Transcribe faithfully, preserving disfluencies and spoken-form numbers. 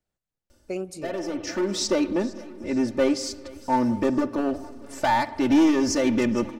Entendi. That is a true statement. It is based on biblical fact. It is a biblical